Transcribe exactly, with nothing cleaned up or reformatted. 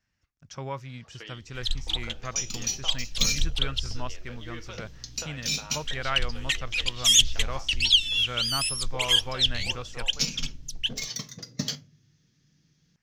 czołowi przedstawiciele chińskiej partii komunistycznej wizytujący w Moskwie, mówiący, że Chiny popierają mocarstwowe ambicje Rosji, że NATO wywołało wojnę i Rosja